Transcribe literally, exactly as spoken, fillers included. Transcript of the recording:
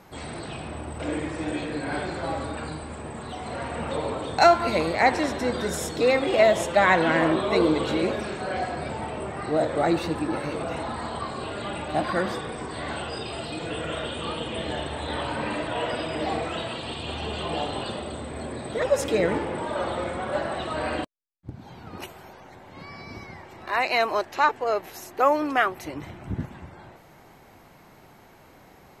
Okay, I just did this scary ass skyline thingamajig. What? Why are you shaking your head? That hurts. That was scary. I am on top of Stone Mountain.